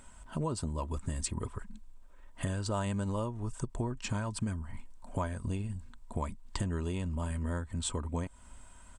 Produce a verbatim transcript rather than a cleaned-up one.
I was in love with Nancy Rufford, as I am in love with the poor child's memory, quietly and quite tenderly in my American sort of way.